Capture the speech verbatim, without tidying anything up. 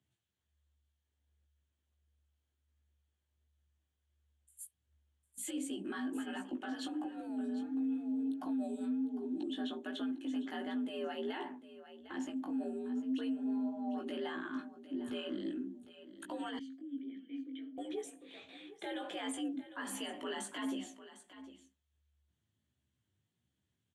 Sí, sí, más, bueno, las comparsas son como, como un, como, o sea, son personas que se encargan de bailar, hacen como un ritmo de la, del, como las cumbias, entonces lo que hacen es pasear por las calles.